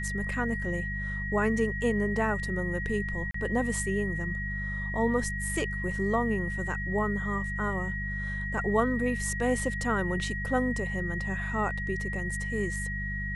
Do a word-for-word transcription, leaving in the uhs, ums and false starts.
acts mechanically, winding in and out among the people, but never seeing them, almost sick with longing for that one half hour, that one brief space of time when she clung to him and her heart beat against his.